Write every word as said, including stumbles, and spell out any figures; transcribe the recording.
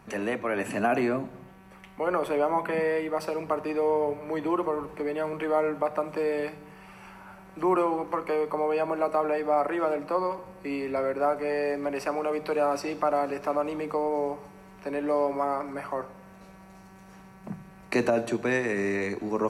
¿Qué lee por el escenario? Bueno, sabíamos que iba a ser un partido muy duro porque venía un rival bastante duro porque como veíamos en la tabla iba arriba del todo y la verdad que merecíamos una victoria así para el estado anímico tenerlo más mejor. ¿Qué tal, Chupe? Eh, Hugo Rojas.